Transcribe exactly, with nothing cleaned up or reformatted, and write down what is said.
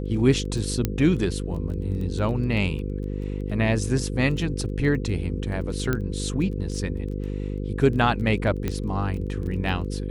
He wished to subdue this woman in his own name, and as this vengeance appeared to him to have a certain sweetness in it, he could not make up his mind to renounce it.